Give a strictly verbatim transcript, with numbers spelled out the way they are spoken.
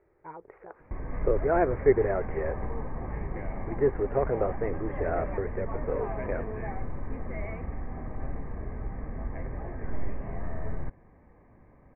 I hope so. So if y'all haven't figured out yet, we just were talking about Saint Lucia, our first episode. Yeah.